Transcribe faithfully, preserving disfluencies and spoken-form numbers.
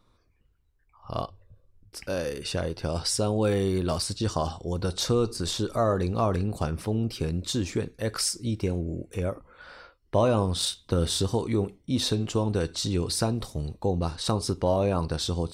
好，再下一条，三位老司机好，我的车子是二零二零款丰田致炫 X 一点五 L， 保养的时候用一升装的机油三桶够吗？上次保养的时候